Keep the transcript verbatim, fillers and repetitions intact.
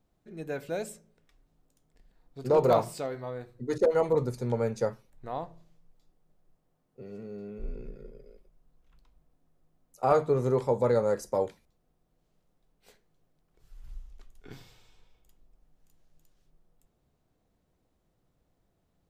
Nie defles. To dobra. Dwa strzały mamy. Wyciągam brudy w tym momencie. No. Hmm. Artur wyruchał Wariana jak spał.